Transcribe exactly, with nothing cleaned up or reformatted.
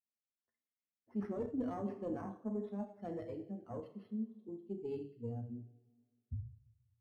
Sie sollten aus der Nachkommenschaft seiner Eltern ausgesucht und gewählt werden.